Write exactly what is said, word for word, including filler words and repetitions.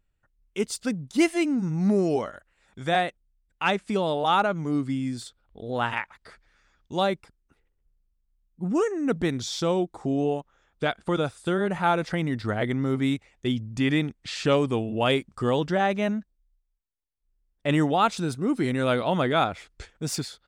it's the giving more that I feel a lot of movies lack. Like, wouldn't it have been so cool that for the third How to Train Your Dragon movie, they didn't show the white girl dragon? And you're watching this movie and you're like, oh my gosh, this is